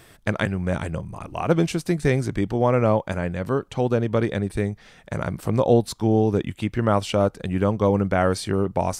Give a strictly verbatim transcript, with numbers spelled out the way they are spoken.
And I knew I know a lot of interesting things that people want to know, and I never told anybody anything. And I'm from the old school that you keep your mouth shut and you don't go and embarrass your boss